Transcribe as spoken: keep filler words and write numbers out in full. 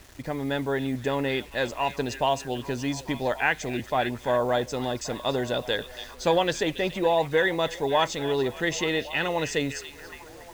become a member and you donate as often as possible, because these people are actually fighting for our rights, unlike some others out there. So I want to say thank you all very much for watching. I really appreciate it. And I want to say